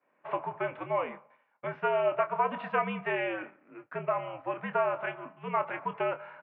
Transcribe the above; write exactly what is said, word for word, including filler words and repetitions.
a făcut pentru noi. Însă, dacă vă aduceți aminte, când am vorbit luna trecută